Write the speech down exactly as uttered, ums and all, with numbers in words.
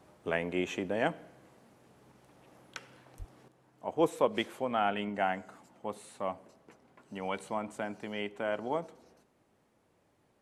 lengés ideje. A hosszabbik fonálingánk hossza nyolcvan centiméter volt.